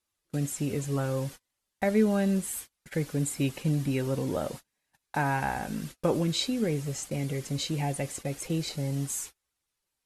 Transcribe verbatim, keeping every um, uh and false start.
frequency is low. Everyone's frequency can be a little low. Um, but when she raises standards and she has expectations,